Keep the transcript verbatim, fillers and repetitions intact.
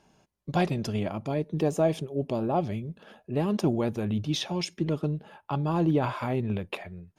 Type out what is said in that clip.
Bei den Dreharbeiten der Seifenoper "Loving" lernte Weatherly die Schauspielerin Amalia Heinle kennen.